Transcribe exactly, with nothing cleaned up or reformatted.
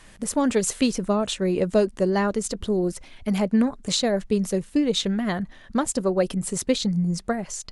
The Swanderer's feat of archery evoked the loudest applause, and had not the sheriff been so foolish a man, must have awakened suspicion in his breast.